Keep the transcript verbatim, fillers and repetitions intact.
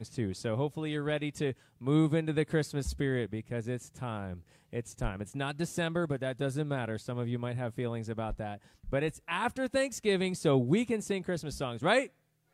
too. So hopefully you're ready to move into the Christmas spirit because it's time. It's time. It's not December, but that doesn't matter. Some of you might have feelings about that. But it's after Thanksgiving, so we can sing Christmas songs, right?